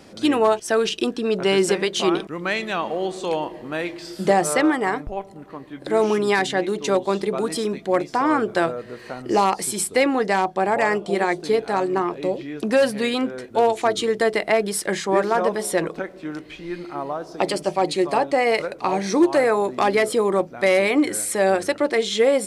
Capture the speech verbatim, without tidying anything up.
chinuă să își intimideze vecinii. De asemenea, România își aduce o contribuție importantă la sistemul de apărare antirachetă al NATO, găzduind o facilitate Aegis Ashore la Deveselu. Această facilitate ajută aliații europeni să se protejeze